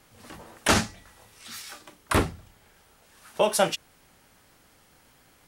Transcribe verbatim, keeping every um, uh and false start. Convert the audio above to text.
Folks, I'm